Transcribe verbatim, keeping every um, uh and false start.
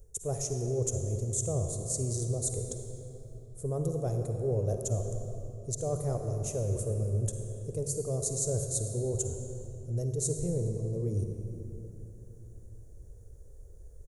Splash in the water made him start and seize his musket. From under the bank a boar leapt up, his dark outline showing for a moment against the glassy surface of the water, and then disappearing among the reeds.